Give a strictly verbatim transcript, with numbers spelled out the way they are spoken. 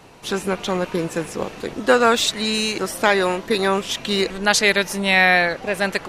Przeznaczone pięćset złotych. Dorośli dostają pieniążki. W naszej rodzinie prezenty